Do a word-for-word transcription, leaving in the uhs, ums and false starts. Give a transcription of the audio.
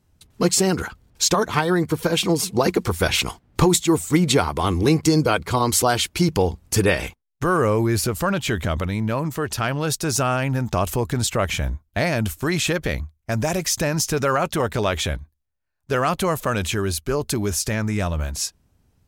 Like Sandra. Start hiring professionals like a professional. Post your free job on linkedin.com slash people today. Burrow is a furniture company known for timeless design and thoughtful construction, and free shipping, and that extends to their outdoor collection. Their outdoor furniture is built to withstand the elements,